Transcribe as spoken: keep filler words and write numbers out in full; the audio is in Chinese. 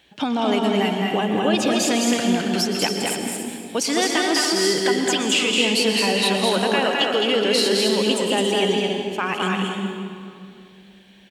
碰到了一个难关。我以前声音可能不是这样子。我其实当时刚进去电视台的时候，我大概有一个月的时间，我一直在练发音。